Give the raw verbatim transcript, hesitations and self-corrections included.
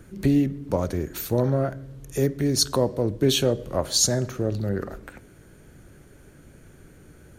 P. Boddy, former Episcopal Bishop of Central New York.